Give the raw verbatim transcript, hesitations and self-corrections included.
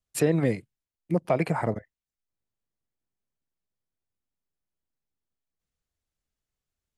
تسعين مية، نط عليك الحرامية.